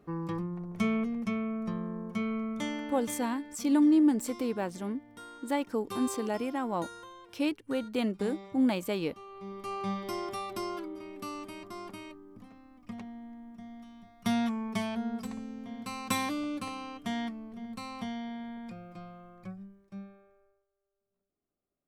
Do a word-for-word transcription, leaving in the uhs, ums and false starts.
फल्सआ शिलंनि मोनसे दैबाज्रुम, जायखौ ओनसोलारि रावआव क्षैद वेइटडेनबो बुंनाय जायो।